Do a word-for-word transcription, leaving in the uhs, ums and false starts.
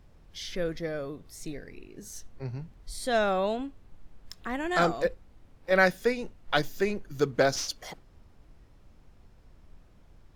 shoujo series. Mm-hmm. So, I don't know. Um, and I think I think the best part